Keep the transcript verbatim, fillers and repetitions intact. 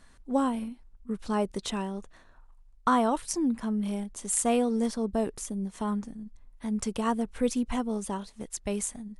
"Why," replied the child, "I often come here to sail little boats in the fountain, and to gather pretty pebbles out of its basin.